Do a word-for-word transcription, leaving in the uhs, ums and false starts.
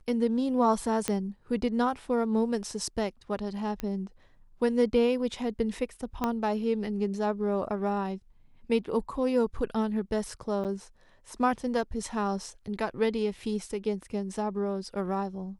In the meanwhile Sazen, who did not for a moment suspect what had happened, when the day which had been fixed upon by him and Genzaburô arrived, made O Koyo put on her best clothes, smartened up his house, and got ready a feast against Genzaburô's arrival.